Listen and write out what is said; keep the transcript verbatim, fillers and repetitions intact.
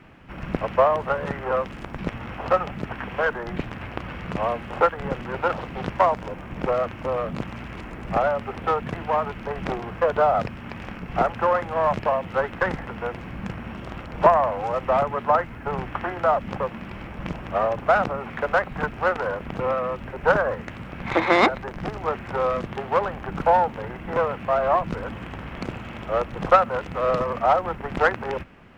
about a uh, citizens committee on city and municipal problems that uh, I understood he wanted me to head up. I'm going off on vacation in tomorrow, and I would like to clean up some uh, matters connected with it uh, today. Mm-hmm. And if he would uh, be willing to call me here at my office, uh, the Senate, uh, I would be greatly